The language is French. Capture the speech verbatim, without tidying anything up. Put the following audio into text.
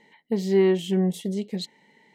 j'ai je me suis dit que